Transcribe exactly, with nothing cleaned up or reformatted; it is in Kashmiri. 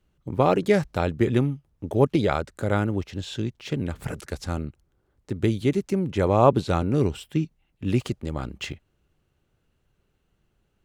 واریاہ طٲلب علم گوٹہٕ یاد کران وچھنہٕ سۭتۍ چھےٚ نفرت گژھان تہٕ بییہِ ییٚلہ تم جواب زاننہٕ روٚستٕے لیکھتھ نوان چھ۔